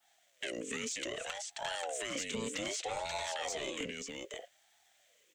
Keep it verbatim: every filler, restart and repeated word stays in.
Investor. Investor. Investor. Investor.